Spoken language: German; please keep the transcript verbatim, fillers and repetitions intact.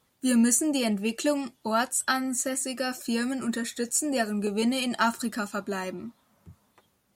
Wir müssen die Entwicklung ortsansässiger Firmen unterstützen, deren Gewinne in Afrika verbleiben.